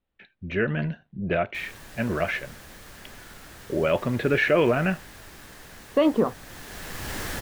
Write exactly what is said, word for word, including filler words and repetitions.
German, Dutch, and Russian. Welcome to the show, Lana. Thank you.